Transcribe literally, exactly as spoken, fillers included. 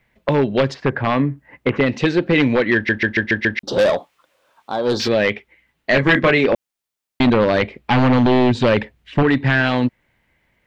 oh, what's to come? It's anticipating what your tail. I was like, everybody, they're like, I want to lose like forty pounds.